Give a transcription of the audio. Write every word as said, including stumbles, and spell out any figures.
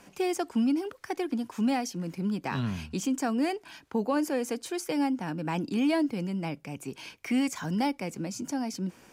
마트에서 국민 행복카드를 그냥 구매하시면 됩니다. 음. 이 신청은 보건소에서 출생한 다음에 만 일 년 되는 날까지 그 전날까지만 신청하시면